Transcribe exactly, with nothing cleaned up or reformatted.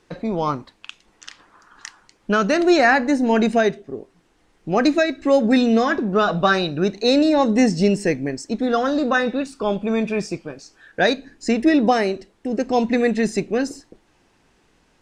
that we want. Now then we add this modified probe. Modified probe will not bind with any of these gene segments. It will only bind to its complementary sequence, right? So it will bind to the complementary sequence